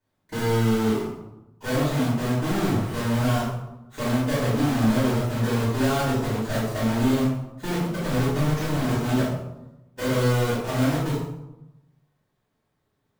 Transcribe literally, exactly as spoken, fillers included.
que podemos intuir que una solamente repetimos, ¿no? Los bastante velocidades, que está, está muy bien. Sí, me gusta mucho la velocidad, pero hablando de